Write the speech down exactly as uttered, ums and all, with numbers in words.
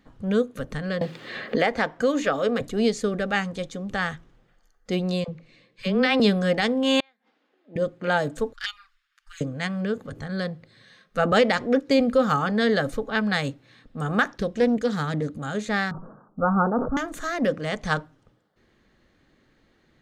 nước và Thánh Linh. Lẽ thật cứu rỗi mà Chúa Giêsu đã ban cho chúng ta. Tuy nhiên, hiện nay nhiều người đã nghe được lời phúc âm, quyền năng nước và Thánh Linh, và bởi đặt đức tin của họ nơi lời phúc âm này mà mắt thuộc linh của họ được mở ra và họ đã khám phá được lẽ thật